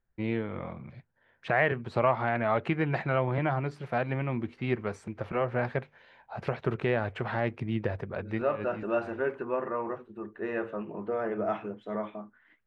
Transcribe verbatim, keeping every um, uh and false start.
دي مش عارف بصراحة يعني. اكيد ان احنا لو هنا هنصرف اقل منهم بكتير، بس انت في الاول وفي الاخر هتروح تركيا، هتشوف حاجات جديدة، هتبقى الدنيا بالظبط، لذيذة هتبقى يعني. سافرت بره ورحت تركيا، فالموضوع هيبقى احلى بصراحة.